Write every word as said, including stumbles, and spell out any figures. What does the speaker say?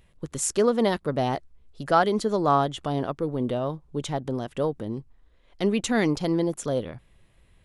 With the skill of an acrobat, he got into the lodge by an upper window, which had been left open, and returned ten minutes later.